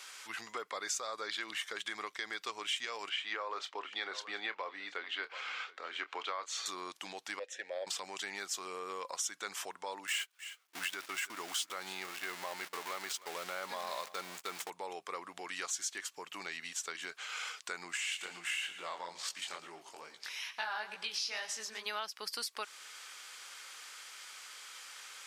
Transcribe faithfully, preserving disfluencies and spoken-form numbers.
Už mi bude padesát, takže už každým rokem je to horší a horší, ale sport mě nesmírně baví, takže, takže pořád tu motivaci mám. Samozřejmě co, asi ten fotbal už, už jde trošku do ústraní, protože mám i problémy s kolenem a, a ten, ten fotbal opravdu bolí asi z těch sportů nejvíc, takže ten už, ten už dávám spíš na druhou kolej. A když jsi zmiňoval spoustu sportů,